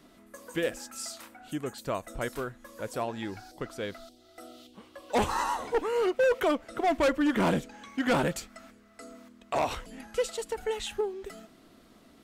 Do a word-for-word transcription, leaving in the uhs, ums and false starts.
Fists. He looks tough. Piper, that's all you. Quick save. Oh! Oh go. Come on, Piper, you got it. You got it. Oh, 'tis just a flesh wound.